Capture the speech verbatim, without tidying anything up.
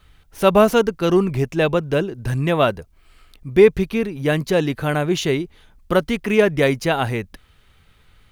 सभासद करून घेतल्याबद्दल धन्यवाद. बेफिकीर यांच्या लिखाणाविषयी प्रतिक्रिया द्यायच्या आहेत.